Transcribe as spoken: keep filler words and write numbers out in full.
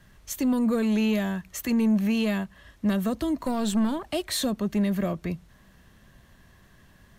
στη Μογγολία, στην Ινδία, να δω τον κόσμο έξω από την Ευρώπη.